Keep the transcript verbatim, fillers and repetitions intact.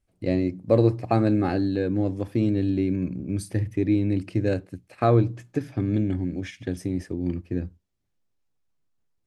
يعني برضو تتعامل مع الموظفين اللي م- مستهترين الكذا، تحاول تفهم منهم وش جالسين يسوون وكذا.